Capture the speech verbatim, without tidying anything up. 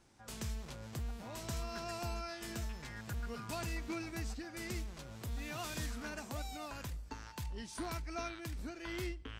قلباني يقول مشكبي يا نجم رحوت نار يشوق لون من فري